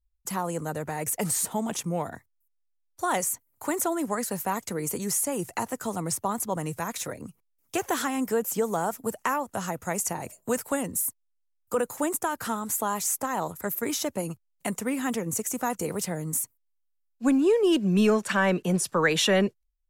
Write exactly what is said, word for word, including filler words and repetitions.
Italian leather bags, and so much more. Plus, Quince only works with factories that use safe, ethical, and responsible manufacturing. Get the high-end goods you'll love without the high price tag with Quince. Go to quince.com slash style for free shipping and three sixty-five day returns. When you need mealtime inspiration,